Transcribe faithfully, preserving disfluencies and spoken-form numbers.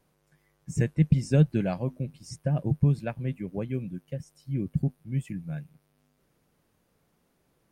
Cet épisode de la Reconquista oppose l'armée du royaume de Castille aux troupes musulmanes.